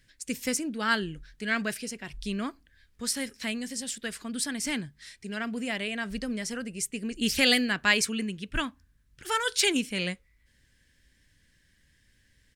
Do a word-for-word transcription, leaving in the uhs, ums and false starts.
στη θέση του άλλου. Την ώρα που εύχεσαι καρκίνο, πώς θα, θα ένιωθες αν σου το ευχόντουσαν εσένα. Την ώρα που διαρρέει ένα βίντεο μιας ερωτικής στιγμής, ήθελε να πάει σε όλη την Κύπρο. Προφανώς δεν ήθελε.